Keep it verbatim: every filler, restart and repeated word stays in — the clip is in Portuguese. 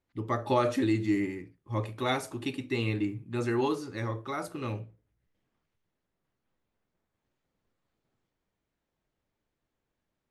Do pacote ali de rock clássico, o que que tem ali? Guns N' Roses é rock clássico? Não.